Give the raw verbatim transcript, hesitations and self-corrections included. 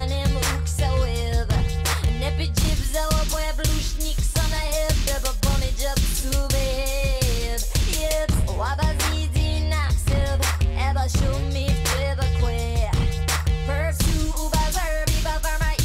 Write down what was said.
nemu uksaływa. Ne pidži vzala moje blušník sa na jeb, deba boni džab subib. Jeb, waba zidi naksib, eba šumi v teba kwe. Persu uba verbi, ba verma